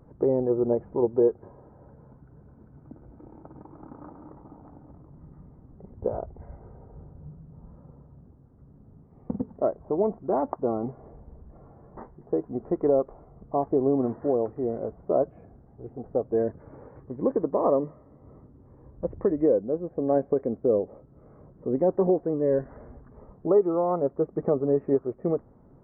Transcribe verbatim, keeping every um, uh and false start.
expand over the next little bit. Like that. Alright, so once that's done, you take you pick it up off the aluminum foil here as such. There's some stuff there. If you look at the bottom, that's pretty good. Those are some nice looking fills. So we got the whole thing there. Later on, if this becomes an issue, if there's too much